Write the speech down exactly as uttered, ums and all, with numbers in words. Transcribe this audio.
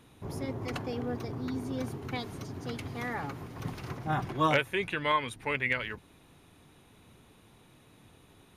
Said that they were the easiest pets to take care of. Ah, well. I think your mom was pointing out your